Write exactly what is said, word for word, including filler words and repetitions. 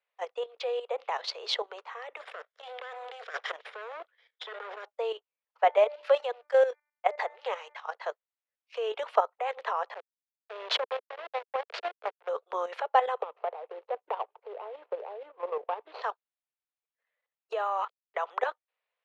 Và tiên tri đến đạo sĩ Sumitha Đức Phật tiên năng đi vào thành phố Ramavati và đến với dân cư đã thỉnh Ngài thọ thực. Khi Đức Phật đang thọ thực, thì Sumitha đang quán sát đọc được mười pháp ba la mật và đại bi chất độc, khi ấy vị ấy vừa quán xong. Do động đất